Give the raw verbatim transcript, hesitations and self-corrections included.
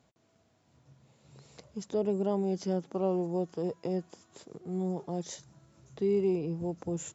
история грамма я тебя отправлю вот этот ну а четыре его почту